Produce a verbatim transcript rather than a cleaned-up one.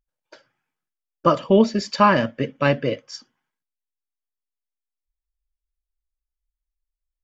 But horses tire bit by bit.